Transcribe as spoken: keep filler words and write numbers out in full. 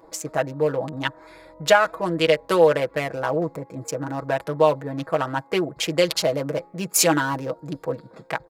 all'Università di Bologna, già condirettore per la U T E T insieme a Norberto Bobbio e Nicola Matteucci del celebre Dizionario di Politica.